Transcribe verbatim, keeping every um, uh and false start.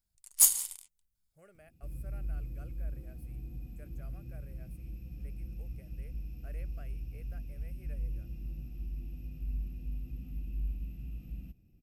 ਹੁਣ ਮੈਂ ਅਫਸਰਾਂ ਨਾਲ ਗੱਲ ਕਰ ਰਿਹਾ ਸੀ, ਚਰਚਾਵਾਂ ਕਰ ਰਿਹਾ ਸੀ, ਲੇਕਿਨ ਉਹ ਕਹਿੰਦੇ, ਅਰੇ ਭਾਈ ਇਹ ਤਾਂ ਇਵੇਂ ਹੀ ਰਹੇਗਾ।